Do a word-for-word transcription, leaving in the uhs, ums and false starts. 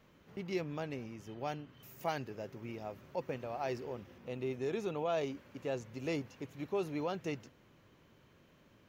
P D M money is one fund that we have opened our eyes on. And the reason why it has delayed, it's because we wanted